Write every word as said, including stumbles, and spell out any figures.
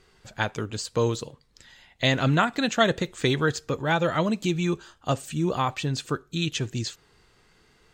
at their disposal. And I'm not going to try to pick favorites, but rather I want to give you a few options for each of these.